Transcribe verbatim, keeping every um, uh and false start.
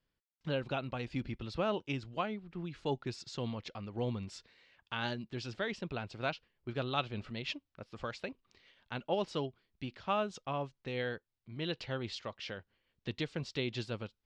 that I've gotten by a few people as well is, why do we focus so much on the Romans? And there's a very simple answer for that. We've got a lot of information. That's the first thing. And also, because of their military structure, the different stages of it